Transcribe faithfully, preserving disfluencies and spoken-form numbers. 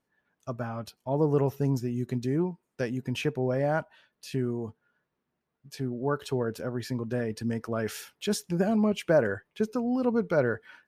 about all the little things that you can do, that you can chip away at to to work towards every single day to make life just that much better, just a little bit better.